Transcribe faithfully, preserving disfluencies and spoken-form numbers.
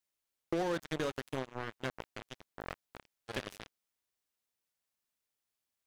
Or it's going to be like a game where